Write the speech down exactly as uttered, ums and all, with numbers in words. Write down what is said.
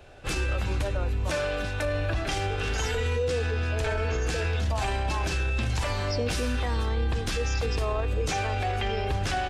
Bermuda dot com. Check-in time in this resort is one p m